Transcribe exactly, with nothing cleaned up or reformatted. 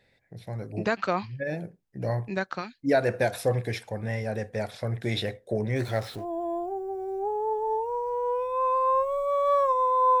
Ce sont des groupes D'accord, populaires. Donc, d'accord. il y a des personnes que je connais, il y a des personnes que j'ai connues grâce au